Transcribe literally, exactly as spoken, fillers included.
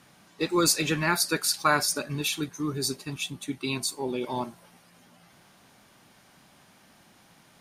It was a gymnastics class that initially drew his attention to dance early on.